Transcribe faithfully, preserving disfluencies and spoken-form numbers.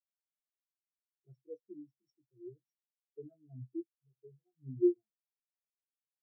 Les tres finestres superiors tenen un ampit de pedra motllurat.